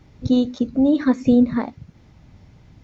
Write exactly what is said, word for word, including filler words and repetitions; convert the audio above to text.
कि कितनी हसीन है